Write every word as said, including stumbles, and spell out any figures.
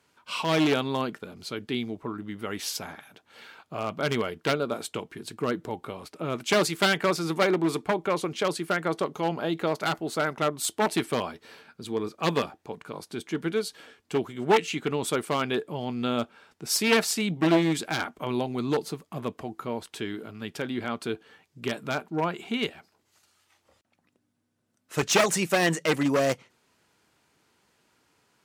highly unlike them. So Dean will probably be very sad. Uh, but anyway, don't let that stop you. It's a great podcast. Uh, the Chelsea Fancast is available as a podcast on chelsea fancast dot com, Acast, Apple, SoundCloud, and Spotify, as well as other podcast distributors. Talking of which, you can also find it on uh, the C F C Blues app, along with lots of other podcasts too, and they tell you how to get that right here. For Chelsea fans everywhere,